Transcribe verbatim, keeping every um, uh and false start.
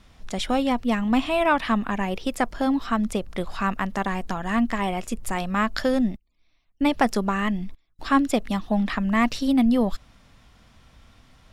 จะช่วยยับยั้งไม่ให้เราทำอะไรที่จะเพิ่มความเจ็บหรือความอันตรายต่อร่างกายและจิตใจมากขึ้นในปัจจุบันความเจ็บยังคงทำหน้าที่นั้นอยู่